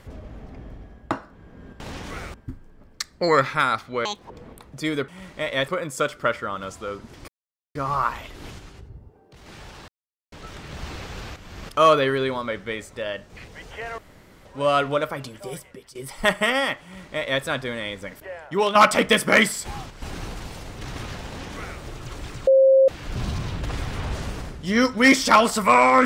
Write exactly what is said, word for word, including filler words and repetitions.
Or halfway. Dude, they're and I put in such pressure on us though. God. Oh, they really want my base dead. Well, what if I do this, bitches? It's not doing anything. You will not take this base! You, we shall survive!